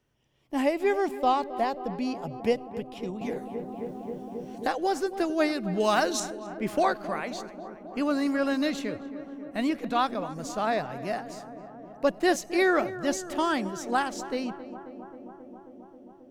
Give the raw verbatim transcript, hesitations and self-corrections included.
Now, have you ever thought that to be a bit peculiar? That wasn't the way it was before Christ. It wasn't even really an issue. And you could talk about Messiah, I guess. But this era, this time, this last day